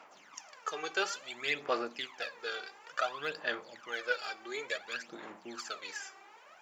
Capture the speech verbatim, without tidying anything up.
Commuters remain positive that the government and operator are doing their best to improve service.